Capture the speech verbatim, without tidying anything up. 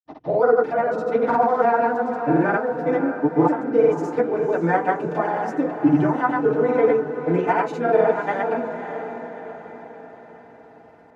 All the plastic all around and everything. One day it's kept with the American plastic. You don't have to create any action of that.